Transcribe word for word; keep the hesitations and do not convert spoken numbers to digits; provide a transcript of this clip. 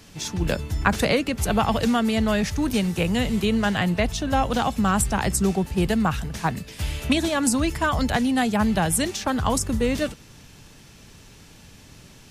Schule. Aktuell gibt es aber auch immer mehr neue Studiengänge, in denen man einen Bachelor oder auch Master als Logopäde machen kann. Miriam Suika und Alina Janda sind schon ausgebildet